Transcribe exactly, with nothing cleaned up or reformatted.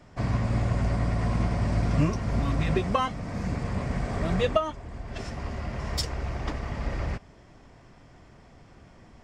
Hmm? Gonna be a big bump. Gonna be a bump.